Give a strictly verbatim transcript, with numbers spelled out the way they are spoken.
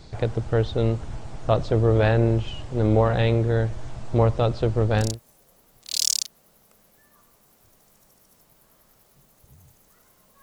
at the person, thoughts of revenge, and then more anger, more thoughts of revenge.